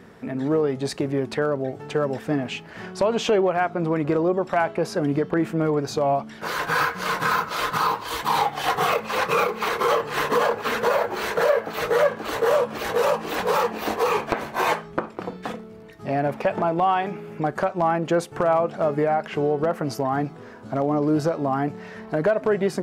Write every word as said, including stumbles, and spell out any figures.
and really just give you a terrible, terrible finish. So I'll just show you what happens when you get a little bit of practice and when you get pretty familiar with the saw. And I've kept my line, my cut line, just proud of the actual reference line. I don't want to lose that line. And I've got a pretty decent